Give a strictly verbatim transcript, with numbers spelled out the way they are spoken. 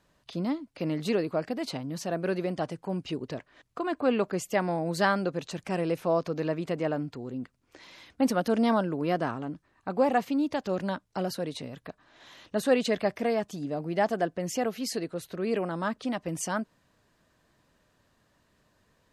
macchine che nel giro di qualche decennio sarebbero diventate computer, come quello che stiamo usando per cercare le foto della vita di Alan Turing. Ma insomma, torniamo a lui, ad Alan. A guerra finita torna alla sua ricerca. La sua ricerca creativa, guidata dal pensiero fisso di costruire una macchina pensante